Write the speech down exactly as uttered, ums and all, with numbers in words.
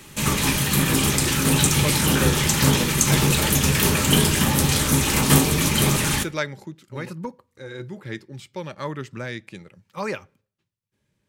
Dit lijkt me goed. Hoe heet het boek? Uh, het boek heet Ontspannen ouders, blije kinderen. Oh ja.